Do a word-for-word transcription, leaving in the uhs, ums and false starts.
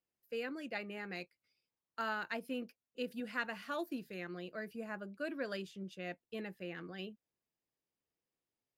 family dynamic, uh, I think if you have a healthy family or if you have a good relationship in a family,